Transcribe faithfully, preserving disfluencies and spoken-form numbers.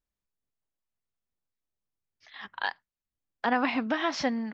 انا بحبها عشان